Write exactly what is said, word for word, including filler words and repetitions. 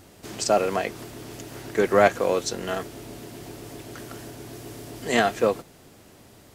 started to make good records, and uh, yeah, I feel